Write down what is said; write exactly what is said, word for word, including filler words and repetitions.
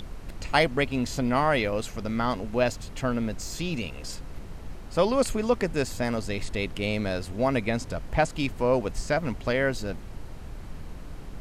tie-breaking scenarios for the Mountain West tournament seedings. So, Lewis, we look at this San Jose State game as one against a pesky foe with seven players that